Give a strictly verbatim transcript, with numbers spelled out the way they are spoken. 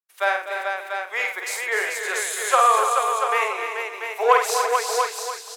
Fam, fam, fam, we've experienced just so, so many voices.